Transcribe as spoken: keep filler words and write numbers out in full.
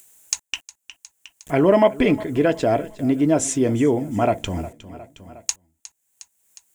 Aluora ma pink gi rachar nigi nyasiem yo maratong'.